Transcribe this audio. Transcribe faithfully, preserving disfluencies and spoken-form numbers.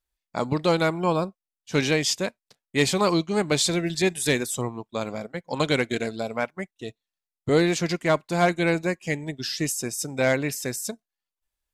Yani burada önemli olan çocuğa işte yaşına uygun ve başarabileceği düzeyde sorumluluklar vermek, ona göre görevler vermek ki böylece çocuk yaptığı her görevde kendini güçlü hissetsin, değerli hissetsin.